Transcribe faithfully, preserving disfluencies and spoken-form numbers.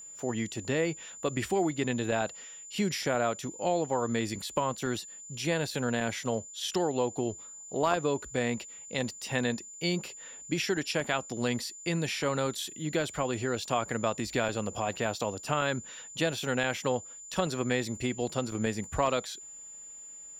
for you today. But before we get into that, huge shout out to all of our amazing sponsors, Janus International, Store Local, Live Oak Bank, and Tenant Incorporated. Be sure to check out the links in the show notes. You guys probably hear us talking about these guys on the podcast all the time. Janus International, tons of amazing people, tons of amazing products.